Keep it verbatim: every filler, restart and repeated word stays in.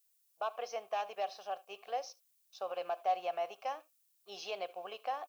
Va presentar diversos articles sobre matèria mèdica, higiene pública